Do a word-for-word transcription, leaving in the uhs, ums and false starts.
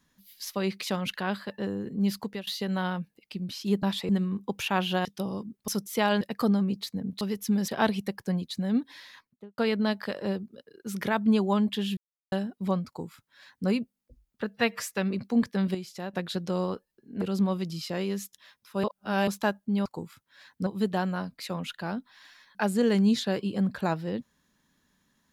w swoich książkach nie skupiasz się na jakimś jednym obszarze, to socjalno-ekonomicznym, powiedzmy architektonicznym, tylko jednak zgrabnie łączysz wiele wątków. No i pretekstem i punktem wyjścia także do rozmowy dzisiaj jest twoja ostatnio no, wydana książka Azyle, nisze i enklawy.